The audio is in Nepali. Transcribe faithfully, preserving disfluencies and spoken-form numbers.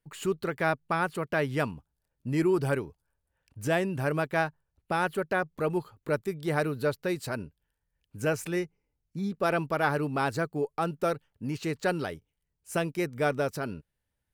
सूत्रका पाँचवटा यम, निरोधहरू जैन धर्मका पाँचवटा प्रमुख प्रतिज्ञाहरू जस्तै छन् जसले यी परम्पराहरूमाझको अन्तर निषेचनलाई सङ्केत गर्दछन्।